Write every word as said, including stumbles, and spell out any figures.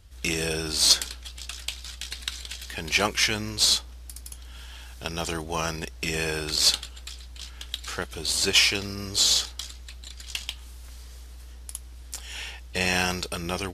is conjunctions. Another one is prepositions. And another